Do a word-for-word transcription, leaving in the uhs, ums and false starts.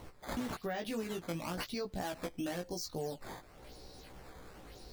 He graduated from Osteopathic Medical School.